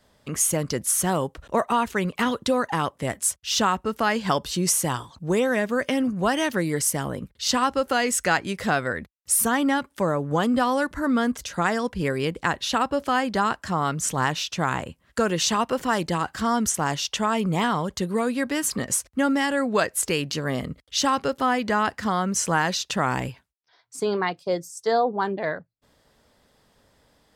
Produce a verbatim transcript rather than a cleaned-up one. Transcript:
scented soap, or offering outdoor outfits, Shopify helps you sell. Wherever and whatever you're selling, Shopify's got you covered. Sign up for a one dollar per month trial period at shopify.com slash try. Go to shopify.com slash try now to grow your business, no matter what stage you're in. Shopify.com slash try. Seeing my kids still wonder